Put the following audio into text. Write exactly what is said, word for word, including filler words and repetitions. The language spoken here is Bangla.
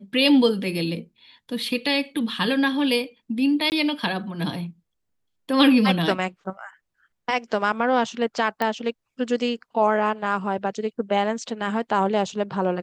প্রেম বলতে গেলে। তো সেটা একটু ভালো না হলে দিনটাই যেন খারাপ মনে হয়। তোমার কি মনে হয়? একদম একদম একদম আমারও আসলে চাটা আসলে একটু যদি কড়া না হয় বা যদি একটু ব্যালেন্সড না হয় তাহলে আসলে ভালো লাগে।